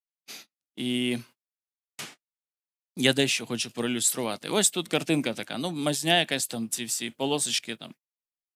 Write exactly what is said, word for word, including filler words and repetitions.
І я дещо хочу проілюструвати. Ось тут картинка така, ну, мазня якась там, ці всі полосочки там.